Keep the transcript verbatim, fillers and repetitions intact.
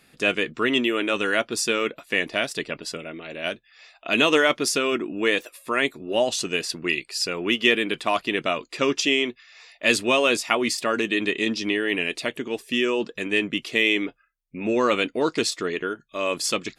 Devitt bringing you another episode, a fantastic episode, I might add. Another episode with Frank Walsh this week. So we get into talking about coaching, as well as how he started into engineering in a technical field and then became more of an orchestrator of subject